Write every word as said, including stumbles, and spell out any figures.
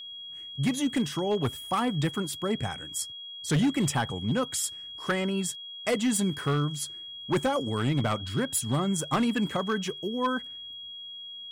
gives you control with five different spray patterns, so you can tackle nooks, crannies, edges, and curves without worrying about drips, runs, uneven coverage, or